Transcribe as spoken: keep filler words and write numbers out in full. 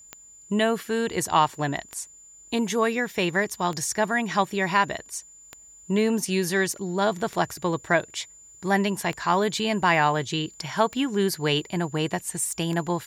No food is off limits. Enjoy your favorites while discovering healthier habits. Noom's users love the flexible approach, blending psychology and biology to help you lose weight in a way that's sustainable